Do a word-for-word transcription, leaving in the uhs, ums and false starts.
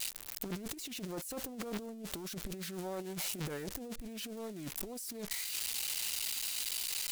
В две тысячи двадцатом году они тоже переживали, и до этого переживали, и после.